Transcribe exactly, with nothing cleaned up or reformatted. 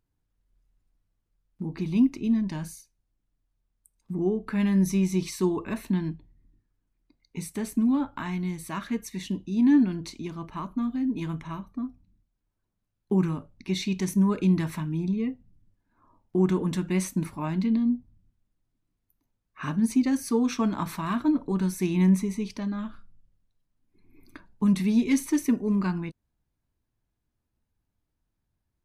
Wo gelingt Ihnen das? Wo können Sie sich so öffnen? Ist das nur eine Sache zwischen Ihnen und Ihrer Partnerin, Ihrem Partner? Oder geschieht das nur in der Familie? Oder unter besten Freundinnen? Haben Sie das so schon erfahren oder sehnen Sie sich danach? Und wie ist es im Umgang mit